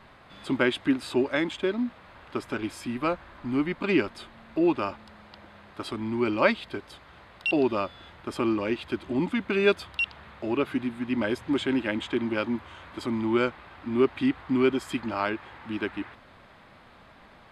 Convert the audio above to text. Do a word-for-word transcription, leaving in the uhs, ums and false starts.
Zum Beispiel so einstellen, dass der Receiver nur vibriert oder dass er nur leuchtet oder dass er leuchtet und vibriert oder für die, wie die meisten wahrscheinlich einstellen werden, dass er nur, nur piept, nur das Signal wiedergibt.